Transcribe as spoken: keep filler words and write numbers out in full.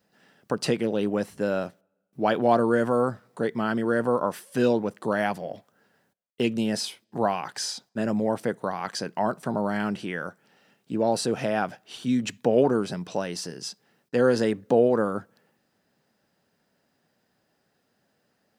particularly with the Whitewater River, Great Miami River, are filled with gravel, igneous rocks, metamorphic rocks that aren't from around here. You also have huge boulders in places. There is a boulder